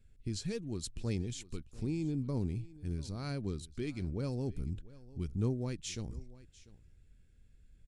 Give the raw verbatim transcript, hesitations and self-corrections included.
His head was plainish but clean and bony, and his eye was big and well opened, with no white showing.